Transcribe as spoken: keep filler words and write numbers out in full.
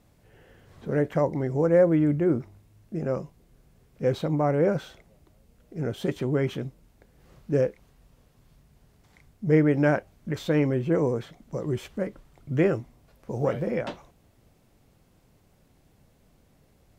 So they taught me, whatever you do, you know, there's somebody else in a situation that maybe not the same as yours, but respect them for what right. they are.